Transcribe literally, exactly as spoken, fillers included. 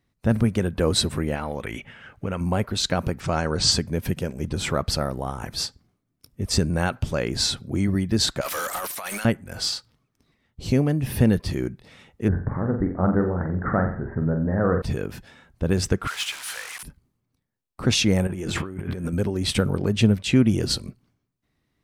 Then we get a dose of reality when a microscopic virus significantly disrupts our lives. It's in that place we rediscover our finiteness. Human finitude is part of the underlying crisis in the narrative that is the Christian faith. Christianity is rooted in the Middle Eastern religion of Judaism.